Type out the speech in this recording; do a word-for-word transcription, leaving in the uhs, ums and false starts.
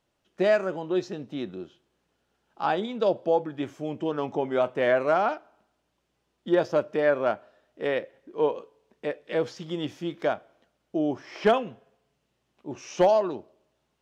Terra com dois sentidos. Ainda o pobre defunto não comeu a terra, e essa terra é, é, é, significa o chão, o solo